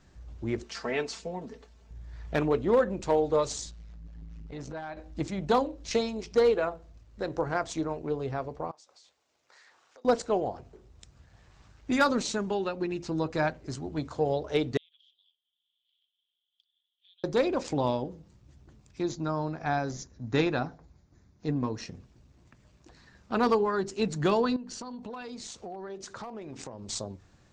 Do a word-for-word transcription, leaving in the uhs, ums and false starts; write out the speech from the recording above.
We have transformed it. And what Jordan told us is that if you don't change data, then perhaps you don't really have a process. Let's go on. The other symbol that we need to look at is what we call a data flow. A data flow is known as data in motion. In other words, it's going someplace or it's coming from some